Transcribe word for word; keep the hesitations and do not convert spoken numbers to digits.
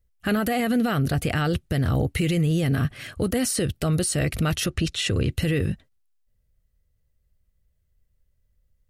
Han hade även vandrat i Alperna och Pyrenéerna och dessutom besökt Machu Picchu i Peru.